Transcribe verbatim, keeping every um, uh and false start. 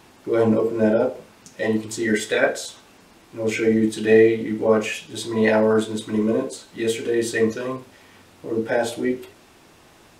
Go ahead and open that up and you can see your stats. And it'll show you today you watched this many hours and this many minutes. Yesterday, same thing. Over the past week,